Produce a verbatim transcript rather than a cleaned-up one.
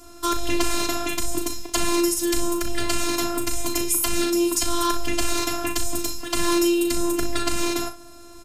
They see me talking without me.